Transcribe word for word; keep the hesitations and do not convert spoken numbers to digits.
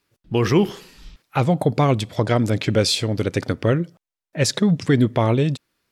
Bonjour. Avant qu'on parle du programme d'incubation de la Technopole, est-ce que vous pouvez nous parler